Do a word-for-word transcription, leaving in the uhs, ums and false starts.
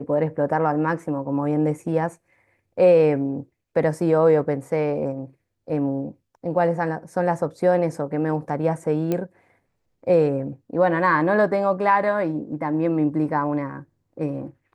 poder explotarlo al máximo, como bien decías. Em, pero sí, obvio, pensé en, en- en cuáles son, la- son las opciones o qué me gustaría seguir. Eh, y bueno, nada, no lo tengo claro y, y también me implica una, eh,